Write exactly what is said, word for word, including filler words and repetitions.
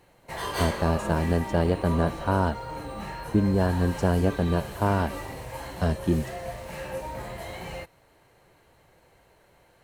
อากาสานัญจายตนะธาตุวิญญาณัญจายตนะธาตุอากิน